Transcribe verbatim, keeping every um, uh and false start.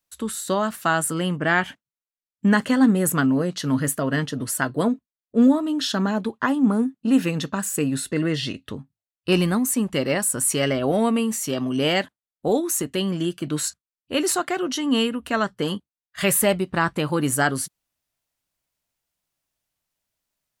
Isto só a faz lembrar. Naquela mesma noite, no restaurante do saguão, um homem chamado Ayman lhe vende passeios pelo Egito. Ele não se interessa se ela é homem, se é mulher ou se tem líquidos. Ele só quer o dinheiro que ela tem, recebe para aterrorizar os